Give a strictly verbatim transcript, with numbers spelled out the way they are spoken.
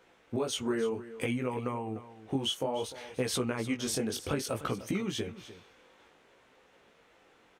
what's real, and you don't know who's false. And so now you're just in this place of confusion.